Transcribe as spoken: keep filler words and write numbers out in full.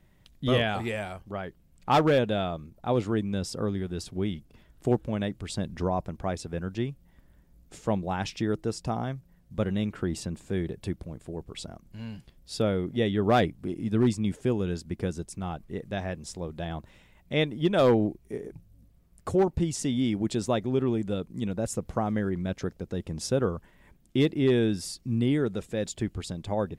Yeah. Oh, yeah. Right. I read, um, I was reading this earlier this week, four point eight percent drop in price of energy from last year at this time, but an increase in food at two point four percent. Mm. So, yeah, you're right. The reason you feel it is because it's not, it, that hadn't slowed down. And, you know, core P C E, which is like literally the, you know, that's the primary metric that they consider, it is near the Fed's two percent target.